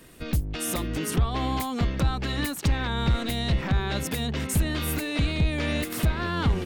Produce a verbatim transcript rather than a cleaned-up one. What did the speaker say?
Something's wrong about this town. It has been since the year it found